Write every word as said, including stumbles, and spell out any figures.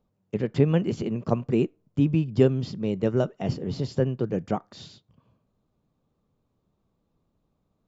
If the treatment is incomplete, T B germs may develop as resistance to the drugs.